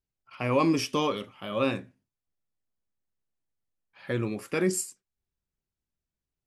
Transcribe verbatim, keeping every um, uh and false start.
حيوان مش طائر، حيوان. حلو، مفترس.